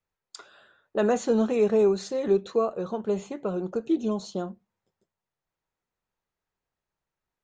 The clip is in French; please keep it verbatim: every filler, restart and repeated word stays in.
La maçonnerie est rehaussée et le toit est remplacé par une copie de l'ancien.